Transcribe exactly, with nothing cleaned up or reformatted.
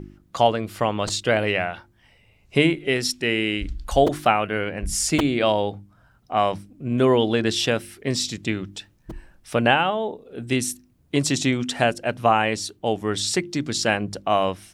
calling from Australia. He is the co-founder and C E O of Neuro Leadership Institute. For now, this institute has advised over sixty percent of